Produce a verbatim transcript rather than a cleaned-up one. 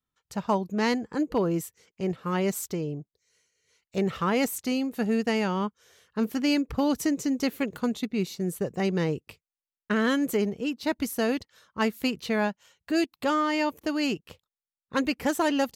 to hold men and boys in high esteem. In high esteem for who they are and for the important and different contributions that they make. And in each episode, I feature a good guy of the week. And because I loved